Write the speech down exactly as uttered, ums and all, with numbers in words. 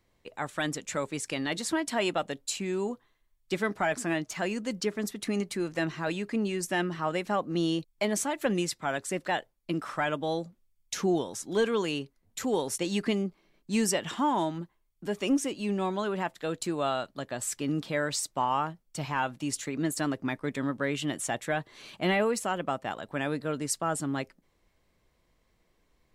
our friends at Trophy Skin. And I just want to tell you about the two different products. I'm going to tell you the difference between the two of them, how you can use them, how they've helped me. And aside from these products, they've got incredible tools, literally tools that you can use at home. The things that you normally would have to go to a like a skincare spa to have these treatments done, like microdermabrasion, et cetera. And I always thought about that. Like when I would go to these spas, I'm like,